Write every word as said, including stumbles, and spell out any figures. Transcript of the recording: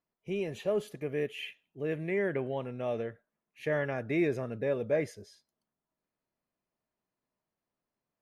He and Shostakovich lived near to one another, sharing ideas on a daily basis.